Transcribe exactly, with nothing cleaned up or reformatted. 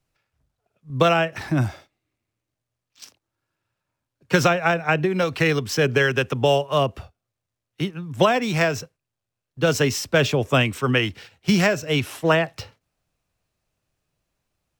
But I, because I, I, I do know Caleb said there that the ball up, he, Vladdy has, does a special thing for me. He has a flat